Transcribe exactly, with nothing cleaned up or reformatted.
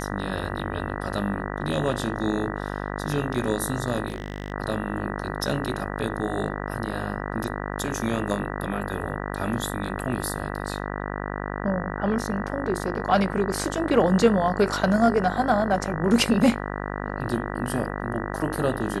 같으냐, 아니면 바닷물 뿌려가지고 수증기로 순수하게 바닷물 그 짠기 다 빼고 하냐. 근데 제일 중요한 건 너 말대로 담을 수 있는 통이 있어야 되지. 어, 담을 수 있는 통도 있어야 되고. 아니, 그리고 수증기를 언제 모아? 그게 가능하기는 하나? 나 잘 모르겠네. 근데 이제 뭐 그렇게라도 이제